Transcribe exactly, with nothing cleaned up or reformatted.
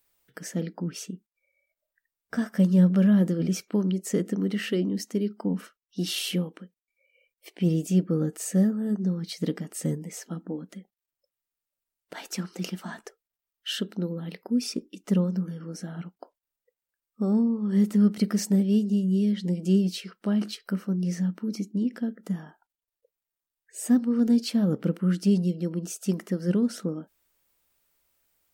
с Алькусей. Как они обрадовались, помнится, этому решению стариков. Еще бы! Впереди была целая ночь драгоценной свободы. — Пойдем на Леваду, — шепнула Алькуся и тронула его за руку. О, этого прикосновения нежных девичьих пальчиков он не забудет никогда. С самого начала пробуждения в нем инстинкта взрослого